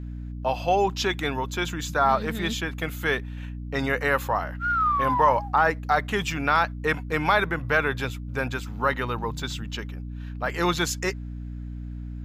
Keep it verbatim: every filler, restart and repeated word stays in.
a whole chicken rotisserie style, mm-hmm. if your shit can fit in your air fryer. And bro, I, I kid you not, it, it might have been better just than just regular rotisserie chicken. Like it was just it